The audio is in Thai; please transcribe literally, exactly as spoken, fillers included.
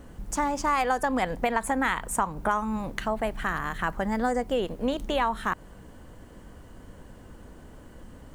ใช่ใช่เราจะเหมือนเป็นลักษณะส่องกล้องเข้าไปผ่าค่ะเพราะฉะนั้นเราจะกรีดนิดเดียวค่ะ